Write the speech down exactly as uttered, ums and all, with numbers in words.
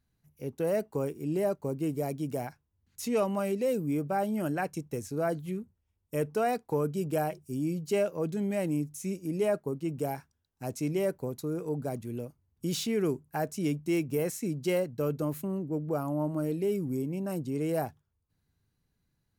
ètò ẹ̀kọ́ ilé ẹ̀kọ́ gíga gíga. Tí ọmọ ilé-ìwé bá yàn láti tẹ̀síwájú ẹ̀tọ́ ẹ̀kọ́ gíga èyí jẹ́ ọdún mẹ́rin tí ilé ẹ̀kọ́ gíga àti ilé ẹ̀kọ́ tó ga jùlọ. Ìṣirò àti èdè Gẹ̀ẹ́sì jẹ́ dandan fún gbogbo àwọn ọmọ ilé-ìwé ní Nàìjíríà.